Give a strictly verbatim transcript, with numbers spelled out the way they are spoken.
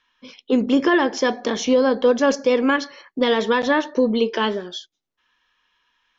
Implica l'acceptació de tots els termes de les bases publicades.